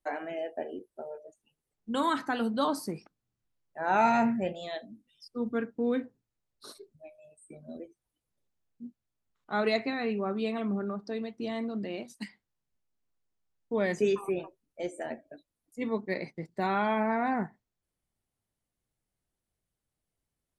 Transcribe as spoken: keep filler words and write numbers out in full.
Págame de tarifa o algo así. No, hasta los doce. Ah, genial. Súper cool. Buenísimo. Habría que averiguar bien, a lo mejor no estoy metida en donde es. Pues. Sí, sí, exacto. Sí, porque este está...